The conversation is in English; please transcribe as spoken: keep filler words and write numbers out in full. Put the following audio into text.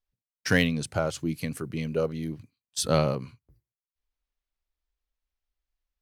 training this past weekend for B M W. Um,